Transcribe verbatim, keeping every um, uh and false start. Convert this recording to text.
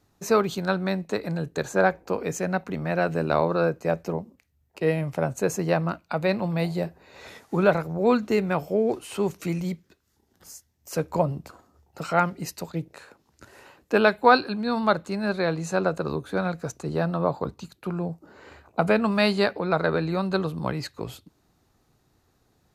Aparece originalmente en el tercer acto, escena primera de la obra de teatro que en francés se llama Aven Omeya ou la révolte de Meroux sous Philippe segundo, drame historique, de la cual el mismo Martínez realiza la traducción al castellano bajo el título Aven Omeya o la rebelión de los moriscos.